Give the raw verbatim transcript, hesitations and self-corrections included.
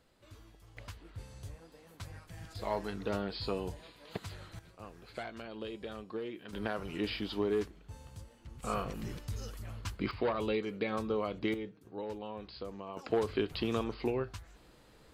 It's all been done. So um, the fat mat laid down great. I didn't have any issues with it. Um, before I laid it down though, I did roll on some uh, Por fifteen on the floor.